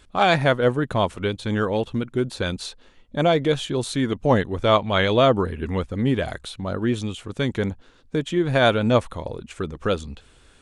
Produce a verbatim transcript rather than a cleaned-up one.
I have every confidence in your ultimate good sense, and I guess you'll see the point without my elaborating with a meat axe my reasons for thinking that you've had enough college for the present.